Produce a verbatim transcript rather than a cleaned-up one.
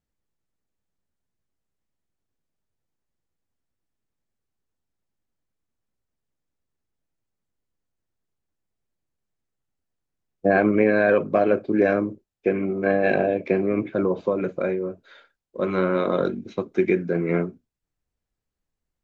يا عم يا رب على طول يا عم. كان آه، كان يوم حلو خالص، أيوة. وأنا اتبسطت جدا يعني.